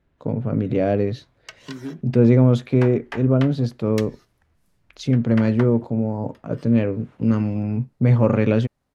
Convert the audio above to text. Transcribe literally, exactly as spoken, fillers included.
con familiares. Ujú. Entonces digamos que el baloncesto siempre me ayudó como a tener un- una m- mejor relación